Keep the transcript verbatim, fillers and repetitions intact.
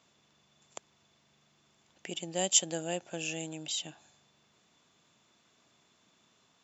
передача давай поженимся